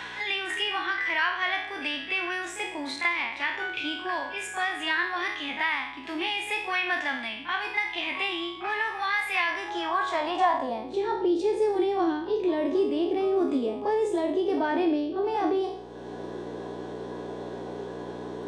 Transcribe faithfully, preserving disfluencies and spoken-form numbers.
ले उसकी वहाँ खराब हालत को देखते हुए उससे पूछता है, क्या तुम ठीक हो? इस पर जियान वहाँ कहता है कि तुम्हें इससे कोई मतलब नहीं। अब इतना कहते ही वो लोग वहाँ से आगे की ओर चली जाती है, जहाँ पीछे से उन्हें वहाँ एक लड़की देख रही होती है और इस लड़की के बारे में हमें अभी